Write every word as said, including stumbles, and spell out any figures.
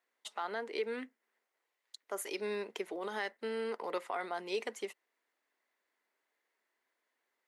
spannend eben, dass eben Gewohnheiten oder vor allem auch negative